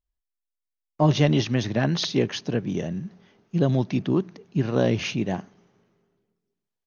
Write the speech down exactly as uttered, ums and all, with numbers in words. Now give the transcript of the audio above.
Els genis més grans s'hi extravien, i la multitud hi reeixirà.